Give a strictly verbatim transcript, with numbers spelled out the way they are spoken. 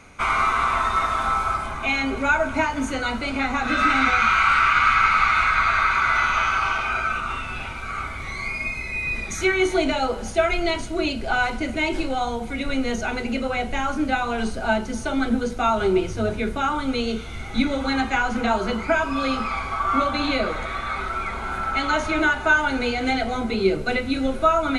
And Robert Pattinson, I think I have his number. Seriously though, starting next week, uh, to thank you all for doing this, I'm going to give away one thousand dollars uh, to someone who is following me. So if you're following me, you will win one thousand dollars. It probably will be you. Unless you're not following me, and then it won't be you. But if you will follow me,